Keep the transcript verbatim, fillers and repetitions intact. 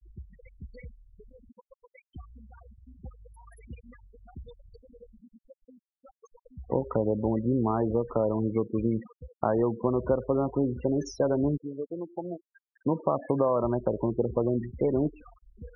Pô, cara, é bom demais, ó, cara, um risotozinho. Aí eu, quando eu quero fazer uma coisa diferenciada mesmo, risoto eu não como, não faço toda hora, né, cara? Quando eu quero fazer um diferente,